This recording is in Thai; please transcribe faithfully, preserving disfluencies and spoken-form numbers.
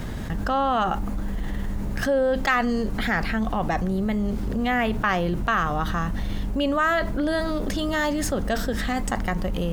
ก็คือการหาทางออกแบบนี้มันง่ายไปหรือเปล่าอะคะมินว่าเรื่องที่ง่ายที่สุดก็คือแค่จัดการตัวเอง